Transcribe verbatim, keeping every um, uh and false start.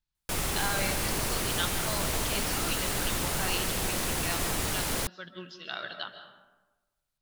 A veces cocinan con queso y le ponen bocadillo que, que queda una cosa súper dulce, la verdad.